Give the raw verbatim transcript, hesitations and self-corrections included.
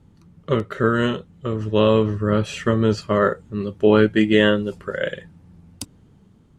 A current of love rushed from his heart, and the boy began to pray.